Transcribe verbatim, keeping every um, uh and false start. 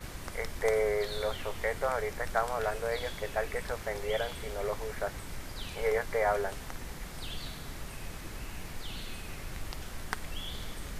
este, los objetos, ahorita estamos hablando de ellos, ¿qué tal que se ofendieran si no los usas y ellos te hablan?